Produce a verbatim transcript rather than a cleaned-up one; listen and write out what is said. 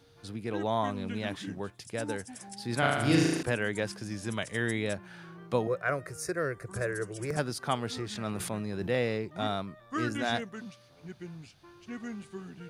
as we get along and we actually work together. So he's not, he is a competitor, I guess, because he's in my area. But what I don't consider a competitor, but we had this conversation on the phone the other day, um, is that